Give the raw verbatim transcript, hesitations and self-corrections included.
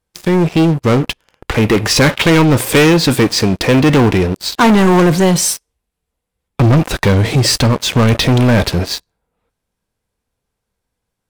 Thing he wrote played exactly on the fears of its intended audience. I know all of this. A month ago he starts writing letters.